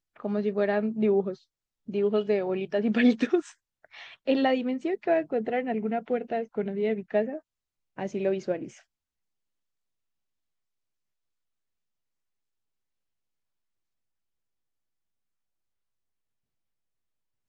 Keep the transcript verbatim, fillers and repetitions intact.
como si fueran dibujos, dibujos de bolitas y palitos. En la dimensión que va a encontrar en alguna puerta desconocida de mi casa, así lo visualizo.